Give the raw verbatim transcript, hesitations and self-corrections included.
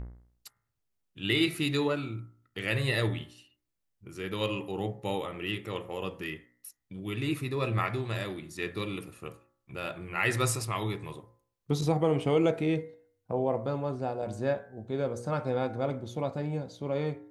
ليه في دول غنية قوي زي دول أوروبا وأمريكا والحوارات دي، وليه في دول معدومة قوي زي الدول اللي في أفريقيا؟ ده أنا عايز بس أسمع وجهة نظر. بص يا صاحبي، انا مش هقول لك ايه، هو ربنا موزع الارزاق وكده، بس انا هجيبها لك بصوره تانية، صوره ايه